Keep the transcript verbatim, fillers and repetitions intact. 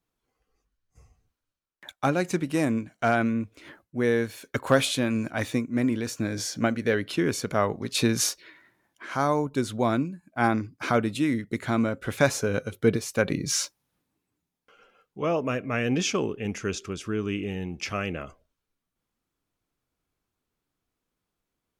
I'd like to begin um, with a question I think many listeners might be very curious about, which is, how does one, and how did you become a professor of Buddhist studies? Well, my, my initial interest was really in China.